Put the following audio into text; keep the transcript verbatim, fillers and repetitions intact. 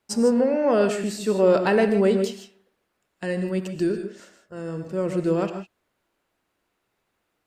En ce moment, euh, je suis sur euh, Alan Wake, Alan Wake deux, euh, un peu un jeu d'horreur.